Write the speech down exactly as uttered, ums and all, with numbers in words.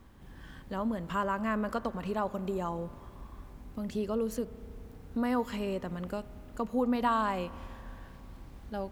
แล้วเหมือนภาระงานมันก็ตกมาที่เราคนเดียวบางทีก็รู้สึกไม่โอเคแต่มันก็ก็พูดไม่ได้แล้ว